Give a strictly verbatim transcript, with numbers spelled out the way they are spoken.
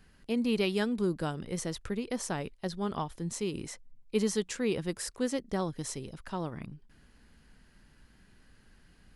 Indeed, a young blue gum is as pretty a sight as one often sees. It is a tree of exquisite delicacy of coloring.